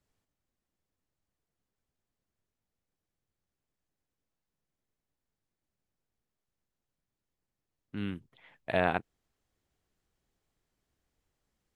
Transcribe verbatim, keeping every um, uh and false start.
امم. آه